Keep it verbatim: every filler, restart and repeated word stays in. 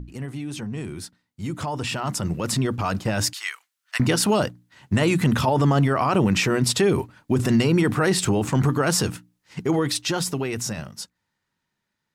Interviews or news, you call the shots on what's in your podcast queue. And guess what? Now you can call them on your auto insurance too with the Name Your Price tool from Progressive. It works just the way it sounds.